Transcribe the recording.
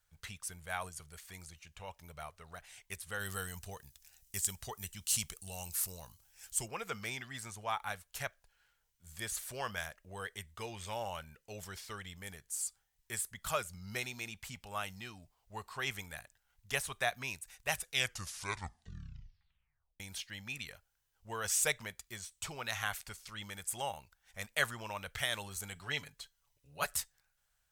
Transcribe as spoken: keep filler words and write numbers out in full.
peaks and valleys of the things that you're talking about. The ra- it's very, very important. It's important that you keep it long form. So one of the main reasons why I've kept this format where it goes on over thirty minutes is because many, many people I knew were craving that. Guess what that means? That's antithetical mainstream media, where a segment is two and a half to three minutes long and everyone on the panel is in agreement. What?